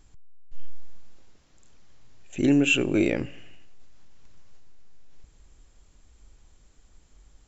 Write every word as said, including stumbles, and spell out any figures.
фильм живые